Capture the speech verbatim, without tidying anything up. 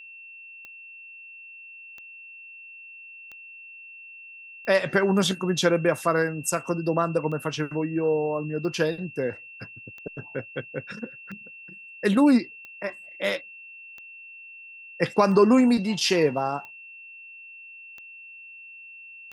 Eh, per uno si comincerebbe a fare un sacco di domande come facevo io al mio docente. E lui, e, e- e quando lui mi diceva,